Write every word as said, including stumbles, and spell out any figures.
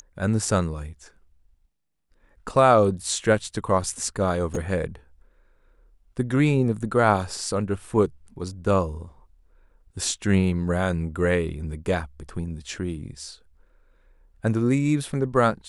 and the sunlight. Clouds stretched across the sky overhead. The green of the grass underfoot was dull. The stream ran gray in the gap between the trees, and the leaves from the branches